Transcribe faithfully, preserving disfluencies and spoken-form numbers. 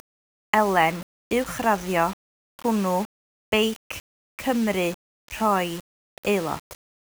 Elen, uwchraddio, hwnnw, beic, Cymru, rhoi, aelod.